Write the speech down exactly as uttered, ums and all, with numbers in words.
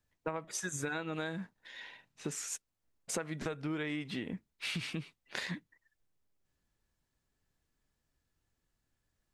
Tava precisando, né? Essa, essa vida dura aí de.